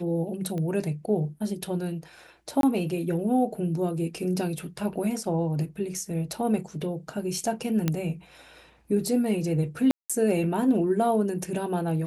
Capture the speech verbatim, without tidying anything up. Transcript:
엄청 오래됐고, 사실 저는 처음에 이게 영어 공부하기에 굉장히 좋다고 해서 넷플릭스를 처음에 구독하기 시작했는데, 요즘에 이제 넷플릭스에만 올라오는 드라마나